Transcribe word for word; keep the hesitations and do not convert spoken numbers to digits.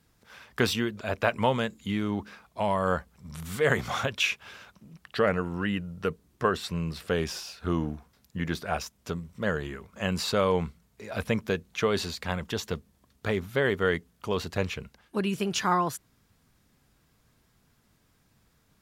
Because you, at that moment, you are very much trying to read the person's face who you just asked to marry you. And so I think the choice is kind of just to pay very, very close attention. What do you think, Charles?